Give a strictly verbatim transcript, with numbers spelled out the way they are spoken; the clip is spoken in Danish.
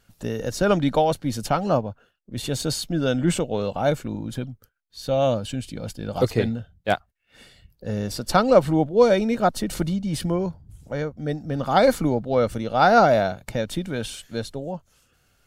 det, at selvom de går og spiser tanglopper, hvis jeg så smider en lyserød rejeflue ud til dem, så synes de også, det er ret okay. spændende. Ja. Øh, så tanglopfluer bruger jeg egentlig ikke ret tit, fordi de er små. Og jeg, men, men rejefluer bruger jeg, fordi rejer er, kan jo tit være, være store.